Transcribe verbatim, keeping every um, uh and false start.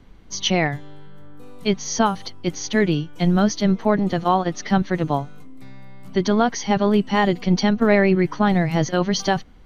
chair. It's soft, it's sturdy, and most important of all, it's comfortable. The deluxe heavily padded contemporary recliner has overstuffed